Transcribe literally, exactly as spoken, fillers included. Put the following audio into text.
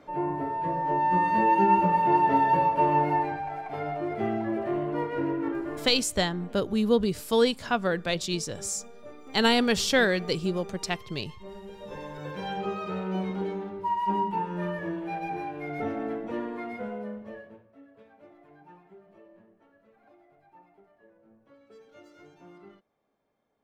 Face them, but we will be fully covered by Jesus, and I am assured that he will protect me.